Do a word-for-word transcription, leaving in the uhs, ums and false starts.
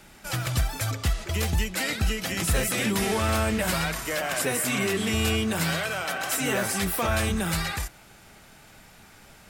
Sexy Luana, sexy Elena, see how she fine.